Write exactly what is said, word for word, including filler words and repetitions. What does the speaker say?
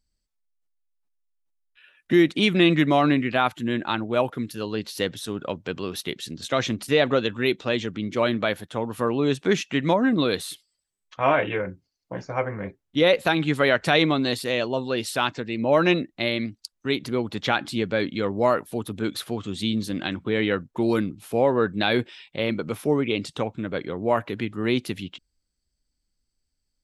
Good evening, good morning, good afternoon, and welcome to the latest episode of Biblioscapes in Discussion. Today I've got the great pleasure of being joined by photographer Lewis Bush. Good morning, Lewis. Hi, Ewan. Thanks for having me. Yeah, thank you for your time on this uh, lovely Saturday morning. Um, great to be able to chat to you about your work, photo books, photo zines, and, and where you're going forward now. Um, but before we get into talking about your work, it'd be great if you